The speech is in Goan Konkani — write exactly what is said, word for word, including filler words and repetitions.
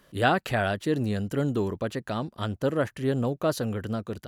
ह्या खेळाचेर नियंत्रण दवरपाचें काम आंतरराश्ट्रीय नौका संघटना करता.